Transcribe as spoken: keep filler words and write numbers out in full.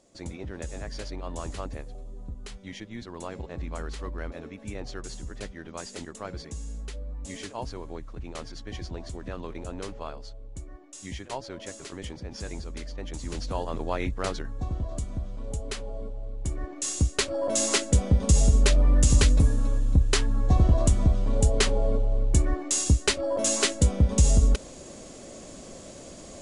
using the internet and accessing online content. You should use a reliable antivirus program and a V P N service to protect your device and your privacy. You should also avoid clicking on suspicious links or downloading unknown files. You should also check the permissions and settings of the extensions you install on the Y eight browser.